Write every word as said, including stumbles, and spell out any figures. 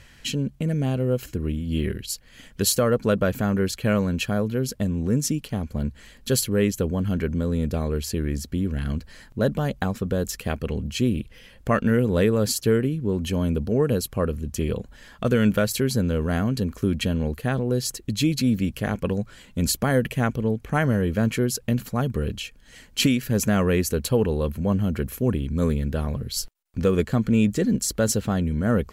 in a matter of three years. The startup, led by founders Carolyn Childers and Lindsay Kaplan, just raised a one hundred million dollars Series B round, led by Alphabet's Capital G. Partner Layla Sturdy will join the board as part of the deal. Other investors in the round include General Catalyst, G G V Capital, Inspired Capital, Primary Ventures, and Flybridge. Chief has now raised a total of one hundred forty million dollars. Though the company didn't specify numerically